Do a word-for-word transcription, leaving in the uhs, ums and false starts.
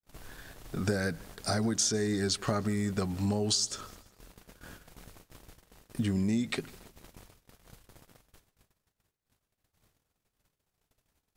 that I would say is probably the most unique